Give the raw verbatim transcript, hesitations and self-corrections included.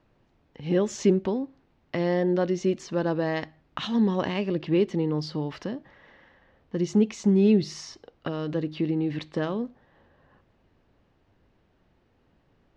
Heel simpel. En dat is iets wat wij allemaal eigenlijk weten in ons hoofd. Hè? Dat is niks nieuws uh, dat ik jullie nu vertel.